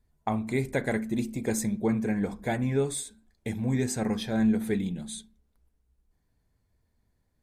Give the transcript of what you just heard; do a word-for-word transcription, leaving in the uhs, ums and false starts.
Aunque esta característica se encuentra en los cánidos, es muy desarrollada en los felinos.